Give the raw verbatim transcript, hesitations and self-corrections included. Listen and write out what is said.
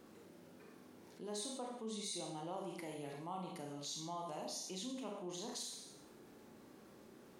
La superposició melòdica i harmònica dels modes és un recurs expressat